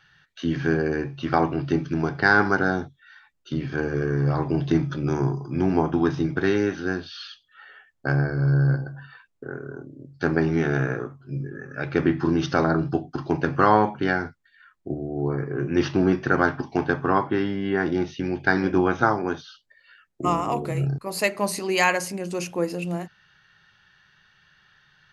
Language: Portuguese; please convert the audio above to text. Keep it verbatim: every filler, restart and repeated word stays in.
Tive, tive algum tempo numa câmara, tive algum tempo no, numa ou duas empresas. ah, ah, Também ah, acabei por me instalar um pouco por conta própria. O, ah, neste momento trabalho por conta própria e, ah, e em simultâneo dou as aulas. Ah, O, ok. Consegue conciliar assim as duas coisas, não é?